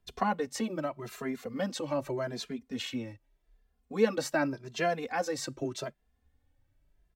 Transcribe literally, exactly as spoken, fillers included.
is proudly teaming up with Free for Mental Health Awareness Week this year. We understand that the journey as a supporter